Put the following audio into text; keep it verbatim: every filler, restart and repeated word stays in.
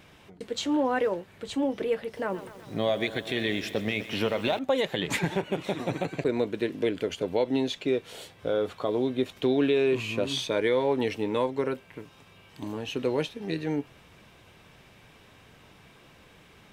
Почему орел? Почему вы приехали к нам? Ну, а вы хотели, чтобы мы к журавлям поехали? Мы были только что в Обнинске, в Калуге, в Туле, сейчас Орел, Нижний Новгород. Мы с удовольствием едем.